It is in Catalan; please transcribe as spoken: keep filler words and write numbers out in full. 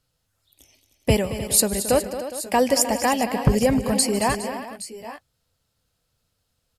Però, sobretot, cal destacar la que podríem considerar